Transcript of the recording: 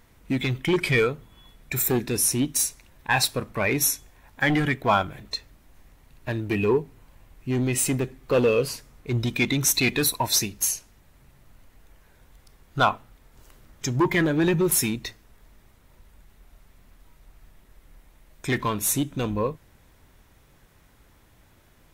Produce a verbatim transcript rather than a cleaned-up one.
You can click here to filter seats as per price and your requirement. And below you may see the colors indicating status of seats. Now, to book an available seat, click on seat number